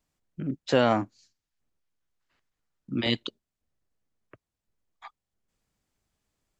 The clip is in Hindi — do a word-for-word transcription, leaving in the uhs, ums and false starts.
अच्छा। मैं तो